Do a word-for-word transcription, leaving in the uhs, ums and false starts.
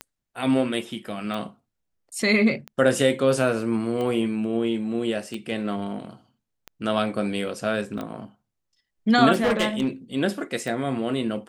amo México, ¿no? Sí. Pero sí hay cosas muy, muy, muy así que no, no van conmigo, ¿sabes? No. Y No, no o es sea, porque, real. y, y no es porque sea mamón y no